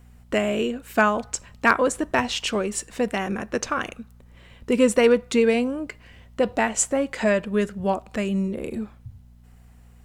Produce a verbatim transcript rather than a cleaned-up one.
they felt that was the best choice for them at the time, because they were doing the best they could with what they knew.